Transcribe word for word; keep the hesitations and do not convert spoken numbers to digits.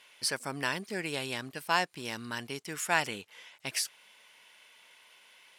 are from nine thirty a m to five p m Monday through Friday. Ex-